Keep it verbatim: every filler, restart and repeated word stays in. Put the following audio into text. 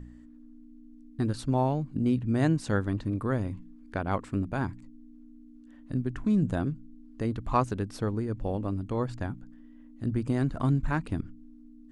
and a small, neat manservant in grey got out from the back, and between them they deposited Sir Leopold on the doorstep and began to unpack him.